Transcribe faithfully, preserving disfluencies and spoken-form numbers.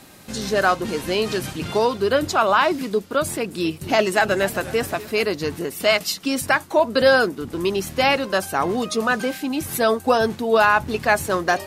Geraldo Rezende explicou durante a live do Prosseguir, realizada nesta terça-feira, dia dezessete, que está cobrando do Ministério da Saúde uma definição quanto à aplicação da